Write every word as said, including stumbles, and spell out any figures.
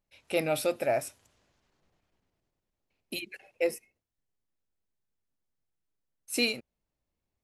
que nosotras. Y es, sí,